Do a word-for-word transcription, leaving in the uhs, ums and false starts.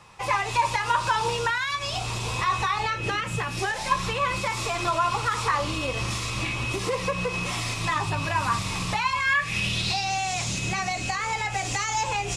Ahorita estamos con mi mami acá en la casa porque fíjense que no vamos a salir. No, son bromas. Pero eh, la verdad de la verdad es en